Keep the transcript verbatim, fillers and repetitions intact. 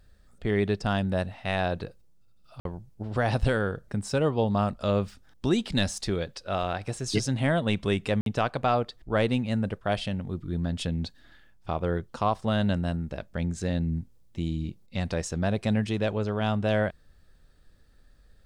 period of time that had a rather considerable amount of bleakness to it. Uh, I guess it's just yeah. inherently bleak. I mean, talk about writing in the Depression. We, we mentioned Father Coughlin, and then that brings in the anti-Semitic energy that was around there.